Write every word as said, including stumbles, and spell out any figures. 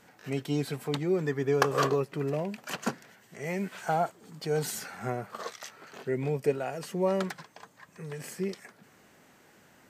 make it easier for you and the video doesn't go too long. And uh, just uh, remove the last one. Let me see.